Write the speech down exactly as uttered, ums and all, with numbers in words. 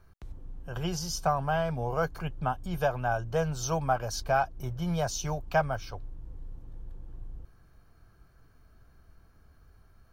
résistant même au recrutement hivernal d'Enzo Maresca et d'Ignacio Camacho.